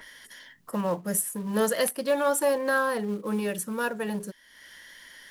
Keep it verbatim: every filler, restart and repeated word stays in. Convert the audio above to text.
Como pues no sé, es que yo no sé nada del universo Marvel, entonces